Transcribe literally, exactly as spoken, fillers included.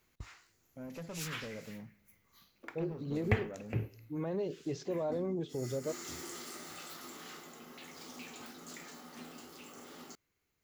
कैसा बिजनेस रहेगा तुम्हें? तो ये भी मैंने इसके बारे में भी सोचा था।